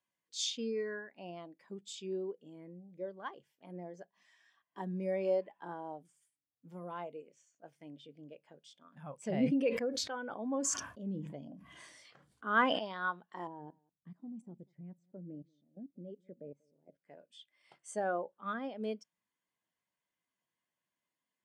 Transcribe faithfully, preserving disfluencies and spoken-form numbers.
cheer and coach you in your life. And there's a myriad of varieties of things you can get coached on. Okay. So you can get coached on almost anything. I am, a, I call myself a transformation, nature-based life coach. So I am into